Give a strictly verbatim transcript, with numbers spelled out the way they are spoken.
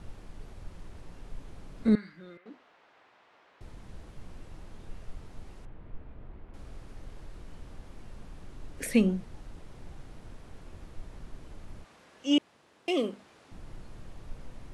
Uhum. Sim. E sim